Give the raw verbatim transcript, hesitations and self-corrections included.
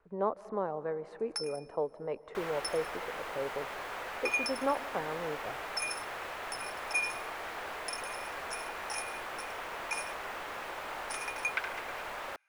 did not smile very sweetly when told to make two more places at the table, but she did not frown either.